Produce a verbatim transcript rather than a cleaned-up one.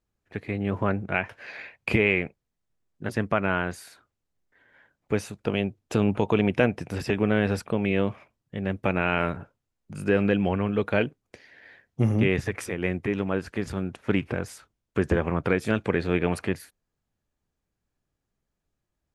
pequeño Juan, ah, que las empanadas, pues también son un poco limitantes. Entonces, si alguna vez has comido en la empanada de donde el mono, un local, Ujú. que es excelente, lo malo es que son fritas, pues de la forma tradicional, por eso digamos que es